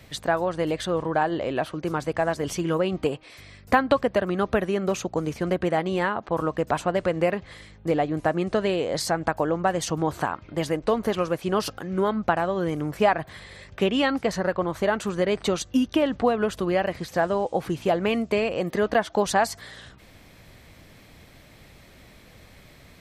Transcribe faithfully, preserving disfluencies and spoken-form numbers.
estragos del éxodo rural en las últimas décadas del siglo veinte, tanto que terminó perdiendo su condición de pedanía, por lo que pasó a depender del Ayuntamiento de Santa Colomba de Somoza. Desde entonces los vecinos no han parado de denunciar. Querían que se reconocieran sus derechos y que el pueblo estuviera registrado oficialmente, entre otras cosas,